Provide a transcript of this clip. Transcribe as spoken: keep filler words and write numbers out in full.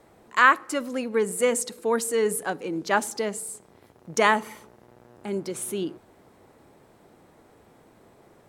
actively resist forces of injustice, death, and deceit.